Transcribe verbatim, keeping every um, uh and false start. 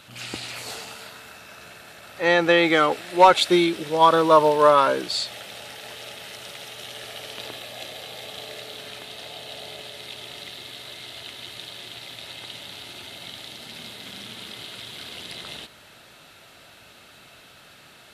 And there you go. Watch the water level rise.